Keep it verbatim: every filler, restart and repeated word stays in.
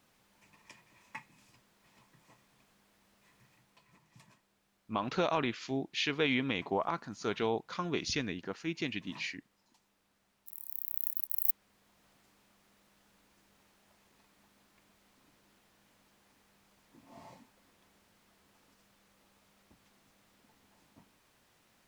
芒特奥利夫是位于美国阿肯色州康韦县的一个非建制地区。